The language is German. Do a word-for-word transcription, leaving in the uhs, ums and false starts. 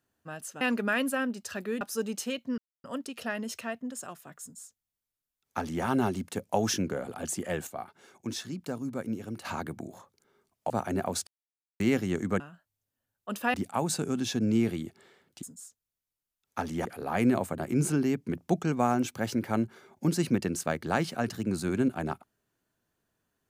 mal zwei feiern gemeinsam die Tragödien, Absurditäten und die Kleinigkeiten des Aufwachsens. Aliana liebte Ocean Girl, als sie elf war, und schrieb darüber in ihrem Tagebuch. Aber eine Serie über und die außerirdische Neri, die Aliana alleine auf einer Insel lebt, mit Buckelwalen sprechen kann und sich mit den zwei gleichaltrigen Söhnen einer